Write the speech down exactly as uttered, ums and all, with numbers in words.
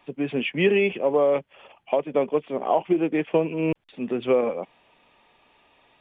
ein bisschen schwierig, aber hat sich dann Gott sei Dank auch wieder gefunden. Und das war